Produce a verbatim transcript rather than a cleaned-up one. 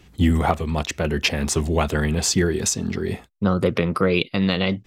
you have a much better chance of weathering a serious injury. No, they've been great. And then I